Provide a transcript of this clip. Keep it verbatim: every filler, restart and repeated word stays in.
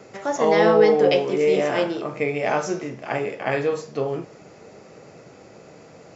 cause I never went to actively find it. Okay okay I also did I I just don't